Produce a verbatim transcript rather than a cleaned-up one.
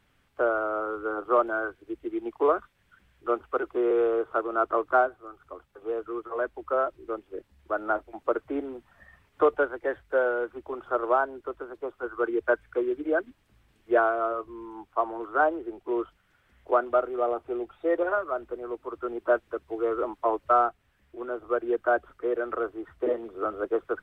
de zones vitivinícoles, doncs perquè s'ha donat el cas doncs, que els pagesos a l'època doncs, bé, van anar compartint totes aquestes i conservant totes aquestes varietats que hi havia. Ja fa molts anys, inclús quan va arribar la filoxera, van tenir l'oportunitat de poder empaltar unes varietats que eren resistents doncs, a aquestes